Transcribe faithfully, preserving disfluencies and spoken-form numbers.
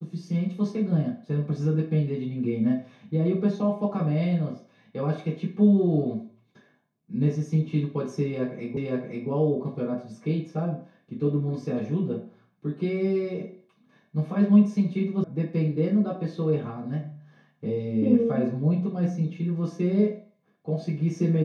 suficiente, você ganha. Você não precisa depender de ninguém, né? E aí o pessoal foca menos. Eu acho que é tipo. Nesse sentido, pode ser é igual é igual o campeonato de skate, sabe? Que todo mundo se ajuda. Porque não faz muito sentido você, dependendo da pessoa errar, né? É, faz muito mais sentido você conseguir ser melhor.